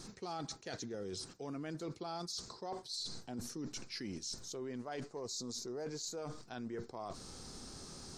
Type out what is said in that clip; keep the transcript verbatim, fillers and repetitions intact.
plant categories: ornamental plants, crops, and fruit trees. So we invite persons to register and be a part.